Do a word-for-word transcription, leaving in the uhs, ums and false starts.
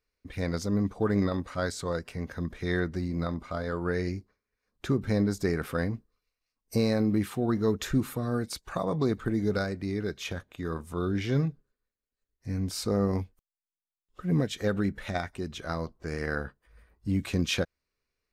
Pandas. I'm importing NumPy so I can compare the NumPy array to a Pandas data frame. And before we go too far, it's probably a pretty good idea to check your version. And so pretty much every package out there, you can check